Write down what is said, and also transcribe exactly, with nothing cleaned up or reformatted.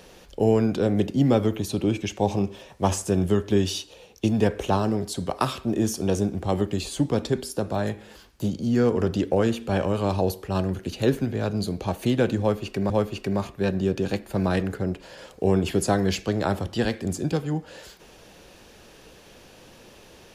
und äh, mit ihm mal wirklich so durchgesprochen, was denn wirklich in der Planung zu beachten ist. Und da sind ein paar wirklich super Tipps dabei, die ihr oder die euch bei eurer Hausplanung wirklich helfen werden. So ein paar Fehler, die häufig, gema- häufig gemacht werden, die ihr direkt vermeiden könnt. Und ich würde sagen, wir springen einfach direkt ins Interview.